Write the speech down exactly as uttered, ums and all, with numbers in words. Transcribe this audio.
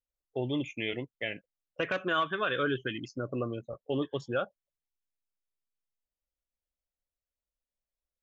olduğunu düşünüyorum. Yani tek atmayan A W P var ya, öyle söyleyeyim ismini hatırlamıyorsam. Onu, o silah.